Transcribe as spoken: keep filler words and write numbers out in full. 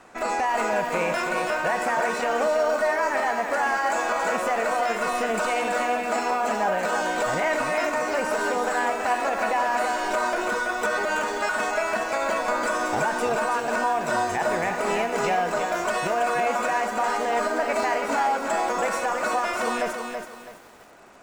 Patty Murphy, that's how they show their honor and their pride. They said it was a sin and change from one another, and every place was full the night that Murphy died. About two o'clock in the morning, after emptying the jug, Doyle raised the icebox lid and look at Patty's mug. They stopped the clock so missed.